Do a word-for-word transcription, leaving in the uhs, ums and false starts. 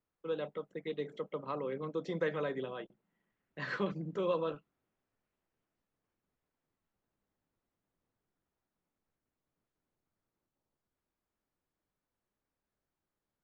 আসলে ল্যাপটপ থেকে ডেস্কটপটা ভালো, এখন তো চিন্তায় ফেলাই দিলা ভাই। এখন তো আবার